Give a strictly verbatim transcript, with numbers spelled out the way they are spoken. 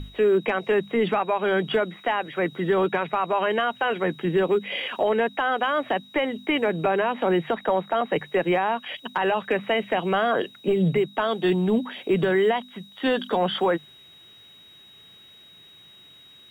Quand tu sais, je vais avoir un job stable, je vais être plus heureux. Quand je vais avoir un enfant, je vais être plus heureux. On a tendance à pelleter notre bonheur sur les circonstances extérieures, alors que sincèrement, il dépend de nous et de l'attitude qu'on choisit.